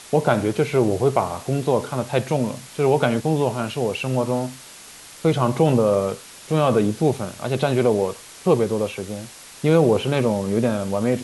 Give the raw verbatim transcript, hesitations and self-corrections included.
我感觉就是我会把工作看得太重了，就是我感觉工作好像是我生活中非常重的重要的一部分，而且占据了我特别多的时间。因为我是那种有点完美主